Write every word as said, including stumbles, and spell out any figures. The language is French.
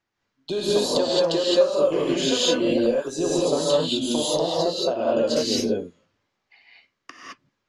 deux cent quarante-quatre rue de Chapelière, zéro cinq deux cent trente à La Bâtie-Neuve.